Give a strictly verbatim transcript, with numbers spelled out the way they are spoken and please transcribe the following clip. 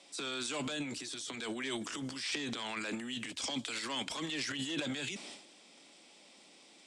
urbaines qui se sont déroulées au Clos Boucher dans la nuit du trente juin au premier juillet, la mairie